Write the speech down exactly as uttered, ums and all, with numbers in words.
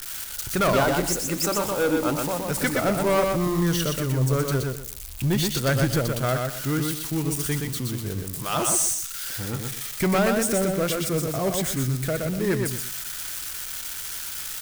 Genau. Ja, gibt es da noch ähm, Antworten? Es gibt Antworten. Hier schreibt jemand, man sollte nicht drei Liter am Tag durch pures Trinken zu sich nehmen. Was? Okay. Gemeint ist damit beispielsweise auch die Flüssigkeit an Leben.